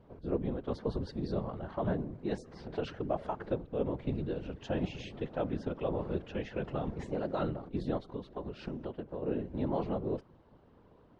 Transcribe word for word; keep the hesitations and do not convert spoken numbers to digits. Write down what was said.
zrobimy to w sposób cywilizowany, ale jest też chyba faktem, byłem okiem widać, że część tych tablic reklamowych, część reklam jest nielegalna i w związku z powyższym do tej pory nie można było